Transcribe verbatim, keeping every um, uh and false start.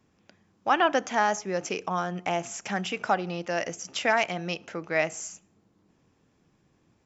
one of the tasks we'll take on as country coordinator is to try and make progress